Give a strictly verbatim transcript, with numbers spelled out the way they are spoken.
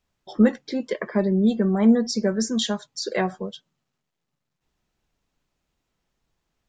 Auch Mitglied der Akademie gemeinnütziger Wissenschaften zu Erfurt.